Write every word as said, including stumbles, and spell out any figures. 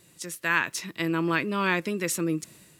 just that. And I'm like, no, I think there's something